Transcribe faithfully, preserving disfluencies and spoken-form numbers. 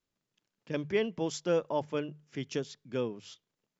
campaign poster often featured girls